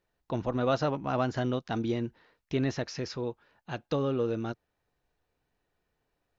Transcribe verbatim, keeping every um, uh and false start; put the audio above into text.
Conforme vas av- avanzando, también tienes acceso a todo lo demás